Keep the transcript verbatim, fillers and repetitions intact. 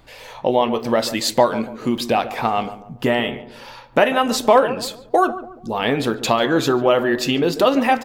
along with the rest of the Spartan Hoops dot com gang. Betting on the Spartans, or Lions, or Tigers, or whatever your team is, doesn't have